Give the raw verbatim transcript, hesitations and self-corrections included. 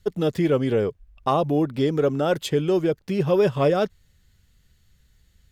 નથી રમી રહ્યો. આ બોર્ડ ગેમ રમનાર છેલ્લો વ્યક્તિ હવે હયાત